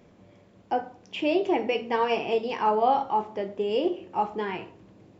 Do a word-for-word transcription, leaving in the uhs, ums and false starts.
a train can break down at any hour of the day of night